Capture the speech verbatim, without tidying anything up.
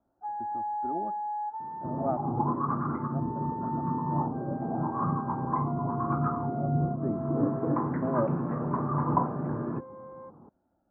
förstå språk och även